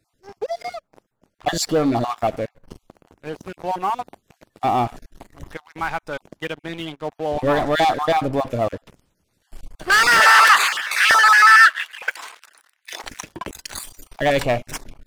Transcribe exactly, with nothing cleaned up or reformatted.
I just gave him a helicopter. Is it blown up? Uh-uh. Okay, we might have to get a mini and go blow we're, up. We're gonna have to blow up the heli. I got A K.